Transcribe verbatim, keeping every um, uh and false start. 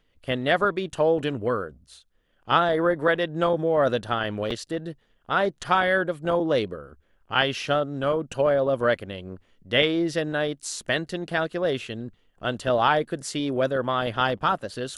can never be told in words. I regretted no more the time wasted. I tired of no labor. I shunned no toil of reckoning, days and nights spent in calculation, until I could see whether my hypothesis